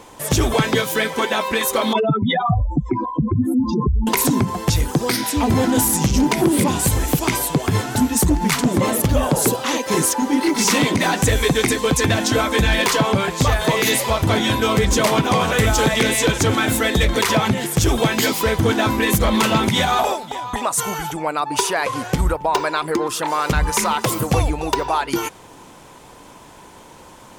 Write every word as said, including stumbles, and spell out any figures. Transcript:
You and your friend could have place come along, yo. Check one, two. I wanna see you move fast one, fast one. Do the Scooby-Doo, let's go. So I can Scooby-Doo. Shake that heavy duty booty that you have in your jump. Back up this spot cause you know it's your own. I wanna introduce you to my friend Little John. You and your friend could have place come along, yo. Be my Scooby-Doo and I'll be Shaggy. You the bomb and I'm Hiroshima and Nagasaki. The way you move your body.